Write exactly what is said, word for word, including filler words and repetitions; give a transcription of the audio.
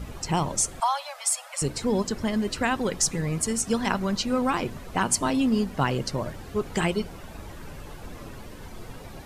hotels. All you're missing is a tool to plan the travel experiences you'll have once you arrive. That's why you need Viator. Book guided